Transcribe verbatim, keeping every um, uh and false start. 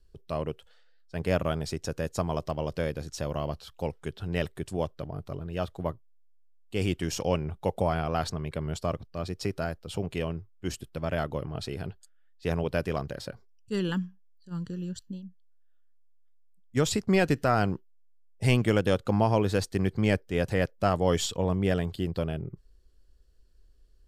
saavuttaudut sen kerran, niin sitten sä teet samalla tavalla töitä sit seuraavat kolmekymmentä neljäkymmentä vuotta, vaan tällainen jatkuva kehitys on koko ajan läsnä, mikä myös tarkoittaa sit sitä, että sunkin on pystyttävä reagoimaan siihen, siihen uuteen tilanteeseen. Kyllä, se on kyllä just niin. Jos sitten mietitään henkilöitä, jotka mahdollisesti nyt miettii, että hei, tämä voisi olla mielenkiintoinen